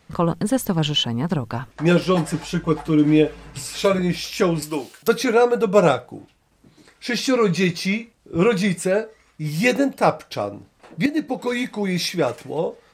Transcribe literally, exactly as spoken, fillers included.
Kol ze Stowarzyszenia Droga. Miażdżący przykład, który mnie szalenie ściął z nóg. Docieramy do baraku. Sześcioro dzieci, rodzice, jeden tapczan. W jednym pokoiku jest światło,